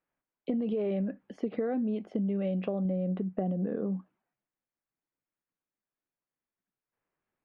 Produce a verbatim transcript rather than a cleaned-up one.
In the game, Sakura meets a new angel named Benomu.